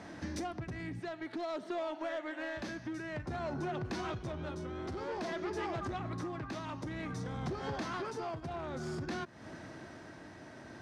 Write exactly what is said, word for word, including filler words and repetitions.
Company semi-close, so I'm wearing it. If you didn't know, well, I'm from the burn. Everything I drop recorded by me. I'm so lost.